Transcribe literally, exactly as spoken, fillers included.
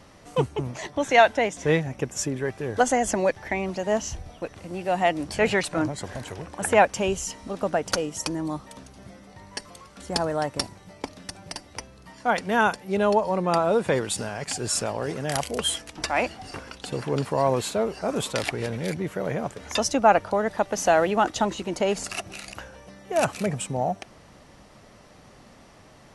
We'll see how it tastes. See, I get the seeds right there. Let's add some whipped cream to this. Whip, and you go ahead and, there's your spoon. Oh, that's a bunch of whipped cream. Let's see how it tastes. We'll go by taste and then we'll see how we like it. All right, now, you know what? One of my other favorite snacks is celery and apples. Right. So if it wasn't for all this other stuff we had in here, it'd be fairly healthy. So let's do about a quarter cup of celery. You want chunks you can taste? Yeah, make them small.